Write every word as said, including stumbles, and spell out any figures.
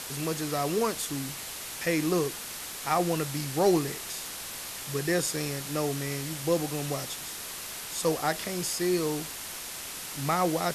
as much as I want to, hey, look, I want to be Rolex. But they're saying, no, man, you bubblegum watches. So I can't sell my watch